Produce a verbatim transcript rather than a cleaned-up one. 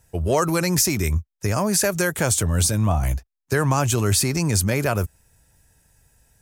Award-winning seating, they always have their customers in mind. Their modular seating is made out of